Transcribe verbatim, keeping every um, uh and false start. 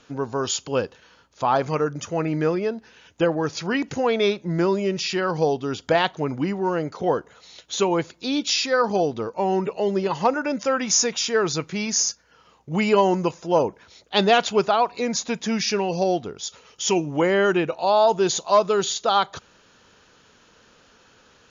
reverse split? five hundred twenty million. There were three point eight million shareholders back when we were in court. So if each shareholder owned only one hundred thirty-six shares apiece, we own the float. And that's without institutional holders. So where did all this other stock